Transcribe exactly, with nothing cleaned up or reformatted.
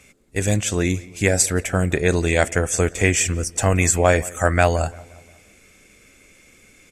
Eventually, he has to return to Italy after a flirtation with Tony's wife, Carmela.